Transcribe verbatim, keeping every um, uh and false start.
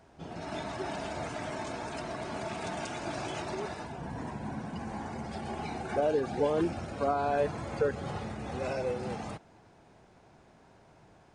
That is one fried turkey. That is it.